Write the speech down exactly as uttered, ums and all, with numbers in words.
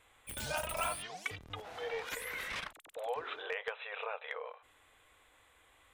La radio que tú mereces. Wolf Legacy Radio.